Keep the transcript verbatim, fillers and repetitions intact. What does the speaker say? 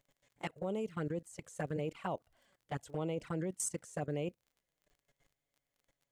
at one eight hundred six seven eight HELP. That's one eight hundred six seven eight